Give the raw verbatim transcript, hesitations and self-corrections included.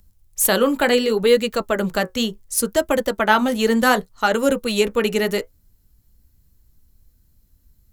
Salon கடையில் உபயோகிக்கப்படும் கத்தி சுத்தப்படுத்தப்படாமல் இருந்தால் அருவருப்பு ஏற்படுகிறது.